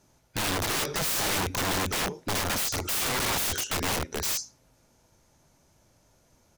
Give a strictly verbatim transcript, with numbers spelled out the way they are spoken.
La poeta encomendó la instrucción a los estudiantes.